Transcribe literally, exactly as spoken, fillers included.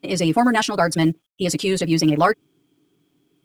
is a former National Guardsman. He is accused of using a large